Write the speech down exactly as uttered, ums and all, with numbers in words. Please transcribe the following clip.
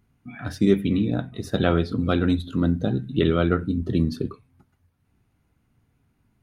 Así definida, es a la vez un valor instrumental y el valor intrínseco.